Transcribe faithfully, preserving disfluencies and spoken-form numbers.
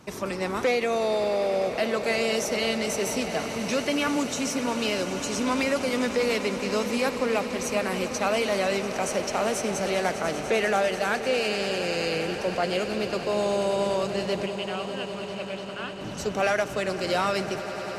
Y demás, pero es lo que se necesita. Yo tenía muchísimo miedo, muchísimo miedo que yo me pegué veintidós días con las persianas echadas y la llave de mi casa echada y sin salir a la calle. Pero la verdad que el compañero que me tocó desde primera hora de policía personal, sus palabras fueron que llevaba veinticuatro